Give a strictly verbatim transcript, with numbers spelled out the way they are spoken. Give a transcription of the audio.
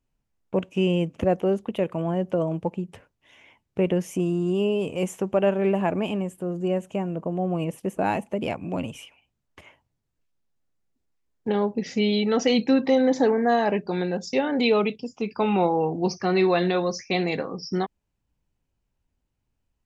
porque trato de escuchar como de todo un poquito. Pero sí, esto para relajarme en estos días que ando como muy estresada estaría buenísimo. No, pues sí, no sé, ¿y tú tienes alguna recomendación? Digo, ahorita estoy como buscando igual nuevos géneros, ¿no?